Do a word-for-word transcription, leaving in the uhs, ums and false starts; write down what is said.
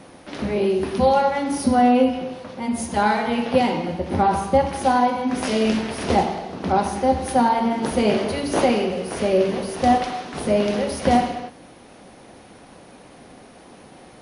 Three, four, and sway, and start again with the cross step side and sailor step. Cross step side and sailor to sailor, sailor step, sailor step.